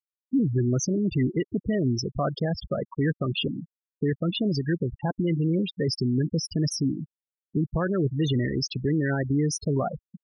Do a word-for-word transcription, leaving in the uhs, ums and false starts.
You've been listening to It Depends, a podcast by Clear Function. Clear Function is a group of happy engineers based in Memphis, Tennessee. We partner with visionaries to bring their ideas to life.